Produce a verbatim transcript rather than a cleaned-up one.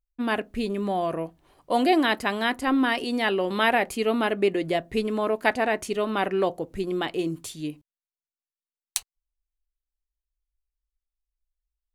mar piny moro. Onge ng'ata ng'ata ma inyalo ma ratiro mar bedo japiny moro kata ratiro mar loko piny ma entie.